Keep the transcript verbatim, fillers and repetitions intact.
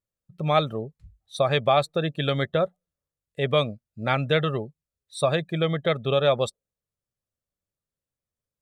यवतमालରୁ ଶହେ ବାସ୍ତରି କିଲୋମିଟର ଏବଂ ନାନ୍ଦେଡ଼ରୁ ଶହେ କିଲୋମିଟର ଦୂରରେ ଅବସ୍ଥିତ।